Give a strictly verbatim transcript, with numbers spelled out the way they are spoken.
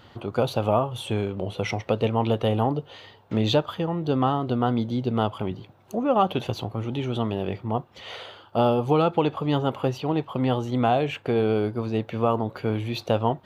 En tout cas, ça va, c'est bon, ça change pas tellement de la Thaïlande, mais j'appréhende demain, demain midi, demain après-midi. On verra de toute façon, comme je vous dis, je vous emmène avec moi. Euh, voilà pour les premières impressions, les premières images que, que vous avez pu voir donc euh, juste avant.